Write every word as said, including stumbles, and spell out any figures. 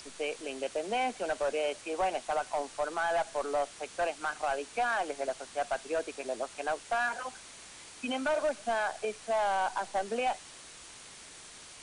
de la independencia. Uno podría decir, bueno, estaba conformada por los sectores más radicales de la Sociedad Patriótica y la Logia Lautaro. Sin embargo, esa, esa asamblea